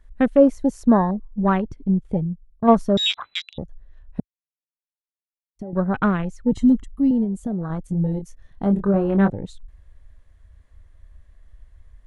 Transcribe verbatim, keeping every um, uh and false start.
Her face was small, white, and thin. Also, so were her eyes, which looked green in some lights and moods, and gray in others.